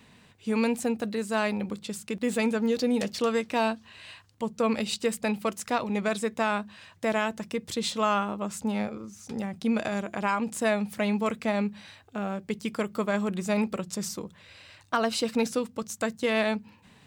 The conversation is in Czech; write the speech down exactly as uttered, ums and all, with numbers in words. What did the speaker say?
human-centered design nebo český design zaměřený na člověka. Potom ještě Stanfordská univerzita, která taky přišla vlastně s nějakým rámcem, frameworkem uh, pětikrokového design procesu. Ale všechny jsou v podstatě